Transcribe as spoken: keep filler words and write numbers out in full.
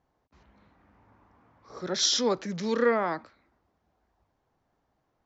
хорошо ты дурак